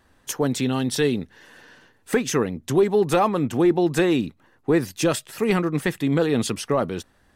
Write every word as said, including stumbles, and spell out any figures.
twenty nineteen. Featuring Dweeble Dum and Dweeble D. With just three hundred fifty million subscribers,